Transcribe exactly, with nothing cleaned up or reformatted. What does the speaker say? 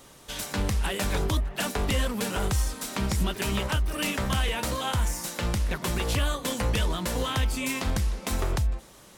А я как будто в первый раз смотрю, не отрывая глаз, как по причалу в белом платье